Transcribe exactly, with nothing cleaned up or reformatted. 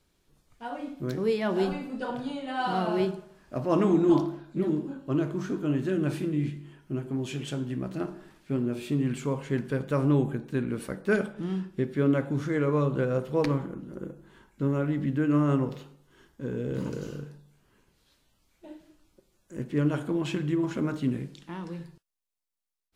Ah oui. Oui, oui, ah oui. Ah oui, vous dormiez là. Ah oui. Enfin, nous, nous, nous, on a couché quand on était, on a fini. On a commencé le samedi matin, puis on a fini le soir chez le père Tarnot, qui était le facteur, mm. et puis on a couché là-bas à trois dans, dans un lit, puis deux dans un autre. Euh, et puis on a recommencé le dimanche à matinée. Ah oui.